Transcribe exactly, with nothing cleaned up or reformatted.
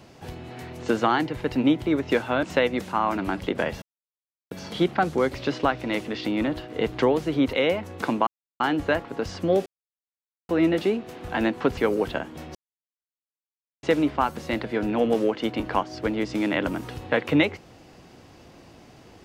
It's designed to fit neatly with your home, save you power on a monthly basis. Heat pump works just like an air conditioning unit. It draws the heat air, combines that with a small energy, and then puts your water. seventy-five percent of your normal water heating costs when using an element. So it connects